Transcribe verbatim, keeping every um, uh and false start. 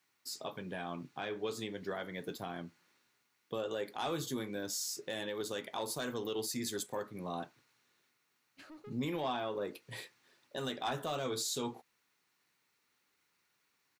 up and down. I wasn't even driving at the time. But, like, I was doing this, and it was, like, outside of a Little Caesars parking lot. Meanwhile, like, and, like, I thought I was so cool.